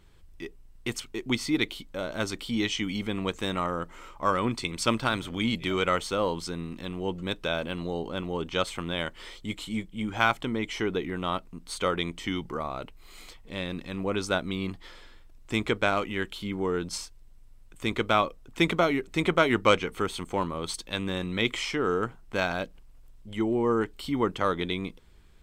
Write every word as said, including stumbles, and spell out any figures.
it, it's it, we see it a key, uh, as a key issue even within our our own team. Sometimes we do it ourselves, and, and we'll admit that, and we'll and we'll adjust from there. You you you have to make sure that you're not starting too broad, and and what does that mean? Think about your keywords. Think about think about your think about your budget first and foremost, and then make sure that your keyword targeting